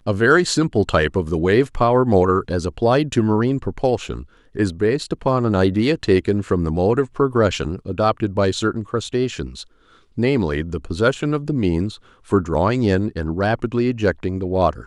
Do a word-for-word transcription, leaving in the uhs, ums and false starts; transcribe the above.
A very simple type of the wave power motor as applied to marine propulsion is based upon an idea taken from the mode of progression adopted by certain crustaceans, namely the possession of the means for drawing in and rapidly ejecting the water.